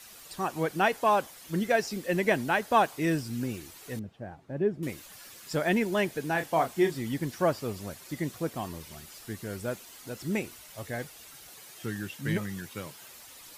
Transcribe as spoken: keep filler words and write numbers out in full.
time, what Nightbot, when you guys see, and again, Nightbot is me in the chat. That is me. So any link that Nightbot gives you, you can trust those links. You can click on those links because that, that's me, okay? So you're spamming no, yourself.